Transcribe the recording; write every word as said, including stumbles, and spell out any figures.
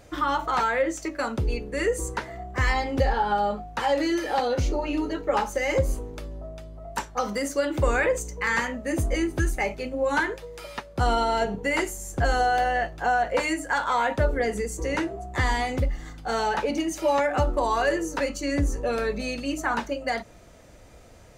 half hours to complete this, and uh, I will uh, show you the process of this one first, and this is the second one. Uh, this uh, uh, is a art of resistance, and uh, it is for a cause which is uh, really something that